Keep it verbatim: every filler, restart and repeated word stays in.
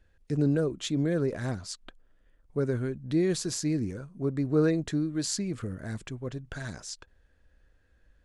In the note she merely asked whether her dear Cecilia would be willing to receive her after what had passed.